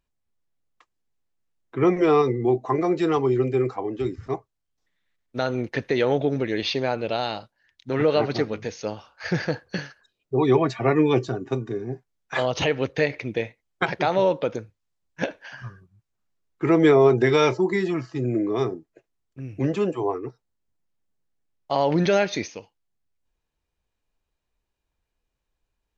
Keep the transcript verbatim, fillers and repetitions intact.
그러면 뭐 관광지나 뭐 이런 데는 가본 적 있어? 난 그때 영어 공부를 열심히 하느라 놀러 가보질 못했어. 너 영어 잘하는 것 같지 않던데. 어, 잘 못해, 근데. 다 까먹었거든. 음. 그러면 내가 소개해 줄 수 있는 건 음. 운전 좋아하나? 어, 운전할 수 있어.